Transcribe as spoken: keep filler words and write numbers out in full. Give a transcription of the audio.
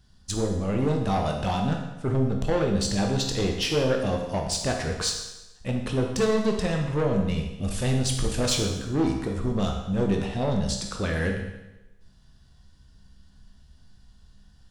were Maria Dalla Donna, for whom Napoleon established a chair of obstetrics, and Clotilde Tambroni, a famous professor of Greek of whom a noted Hellenist declared,